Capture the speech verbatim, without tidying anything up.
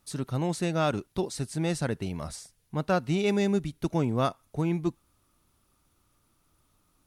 する可能性があると説明されています。また ディーエムエム ビットコインはコインブック